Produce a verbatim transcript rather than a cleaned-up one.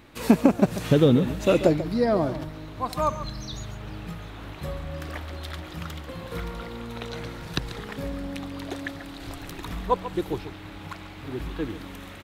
Ça donne, hein? Ça attaque bien, ouais. Hop, décroché. Il est très bien.